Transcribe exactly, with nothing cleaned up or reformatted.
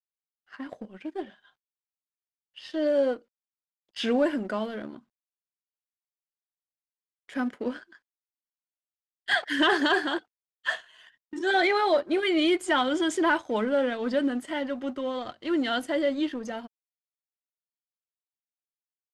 还活着的人，是职位很高的人吗？川普。你知道，因为我因为你一讲就是现在还活着的人，我觉得能猜就不多了，因为你要猜一些艺术家。